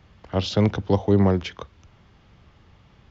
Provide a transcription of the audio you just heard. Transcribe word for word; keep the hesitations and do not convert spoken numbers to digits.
арсенка плохой мальчик